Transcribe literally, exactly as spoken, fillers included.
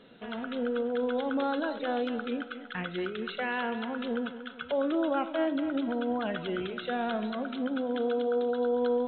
ọmọ ọlọ́jọ́ ìbí àjèyí ṣàmọ́dún olúwafẹ́mi o àjèyí ṣàmọ́dún o.